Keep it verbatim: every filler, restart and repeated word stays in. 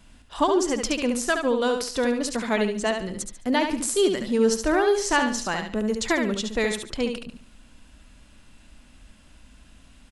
Holmes had taken several notes during Mister Harding's evidence, and I could see that he was thoroughly satisfied by the turn which affairs were taking.